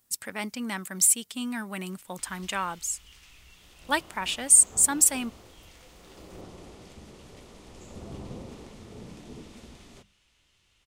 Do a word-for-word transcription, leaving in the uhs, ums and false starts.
is preventing them from seeking or winning full-time jobs. Like Precious, some say